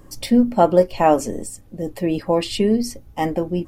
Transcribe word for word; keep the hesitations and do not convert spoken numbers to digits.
Two public houses, the Three Horseshoes and the Wheat